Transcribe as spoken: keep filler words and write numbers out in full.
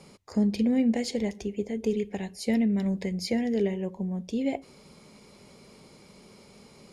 Continuò invece le attività di riparazione e manutenzione delle locomotive.